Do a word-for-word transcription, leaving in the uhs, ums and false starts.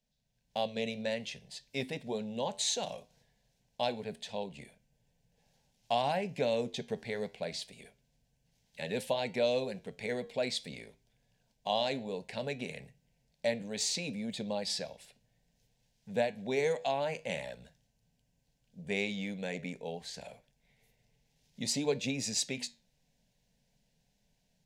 are many mansions. If it were not so, I would have told you. I go to prepare a place for you. And if I go and prepare a place for you, I will come again and receive you to myself, that where I am, there you may be also. You see what Jesus speaks